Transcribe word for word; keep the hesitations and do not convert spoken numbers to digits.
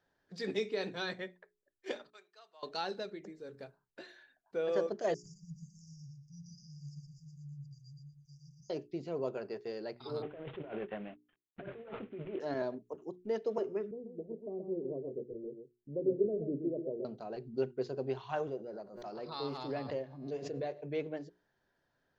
कुछ नहीं कहना है। उनका भौकाल था पीटी सर का। अच्छा, तो पता है एक टीचर हुआ करते थे, लाइक वो हाँ केमिस्ट्री पढ़ाते थे हमें। पीटी और उतने तो ब- ब- ब- बहुत शांत हुआ करते थे वो। बट उनको ना बीपी का प्रॉब्लम था, लाइक ब्लड प्रेशर कभी हाई हो जा- जाता था। लाइक हाँ कोई हाँ स्टूडेंट हाँ है, हम लोग ऐसे बैक बैक बेंच